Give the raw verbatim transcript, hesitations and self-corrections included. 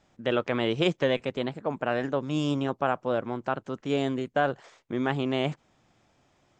de lo que me dijiste, de que tienes que comprar el dominio para poder montar tu tienda y tal, me imaginé